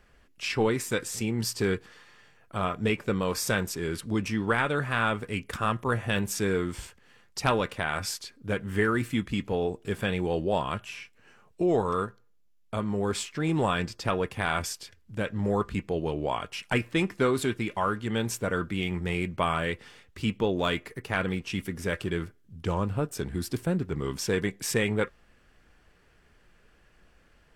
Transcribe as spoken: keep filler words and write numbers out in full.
choice that seems to uh, make the most sense is, would you rather have a comprehensive telecast that very few people, if any, will watch, or a more streamlined telecast that more people will watch? I think those are the arguments that are being made by people like Academy Chief Executive Dawn Hudson, who's defended the move, saying, saying that